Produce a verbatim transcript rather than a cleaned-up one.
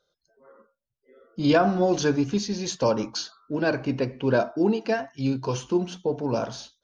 Hi ha molts edificis històrics, una arquitectura única i costums populars.